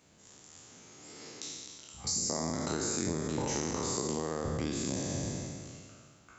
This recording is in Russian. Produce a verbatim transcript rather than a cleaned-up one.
самая красивая девчонка со двора песня